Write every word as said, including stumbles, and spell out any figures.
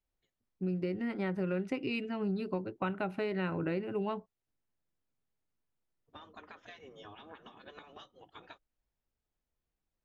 Mình đến nhà thờ lớn check in xong hình như có cái quán cà phê nào ở đấy nữa đúng không? Vâng, quán cà phê thì nhiều lắm, Hà Nội có năm bước một quán cà